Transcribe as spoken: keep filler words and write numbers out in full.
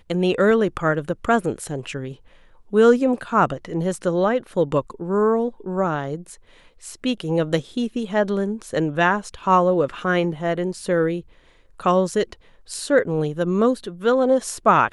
in the early part of the present century, William Cobbett, in his delightful book Rural Rides, speaking of the heathy headlands and vast hollow of Hindhead in Surrey, calls it certainly the most villainous spot